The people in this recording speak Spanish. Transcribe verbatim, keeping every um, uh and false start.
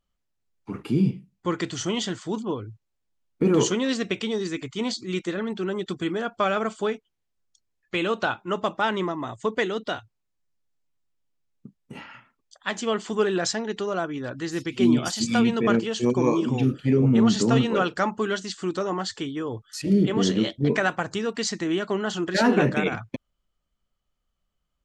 ¿Por qué? Porque tu sueño es el fútbol. Tu Pero, sueño desde pequeño, desde que tienes literalmente un año, tu primera palabra fue pelota, no papá ni mamá, fue pelota. Has llevado el fútbol en la sangre toda la vida, desde pequeño. sí, Has estado sí, viendo pero partidos yo, conmigo. yo quiero un Hemos estado montón. yendo al campo y lo has disfrutado más que yo. Sí, pero Hemos, yo eh, quiero... cada partido que se te veía con una sonrisa en la Cállate. cara.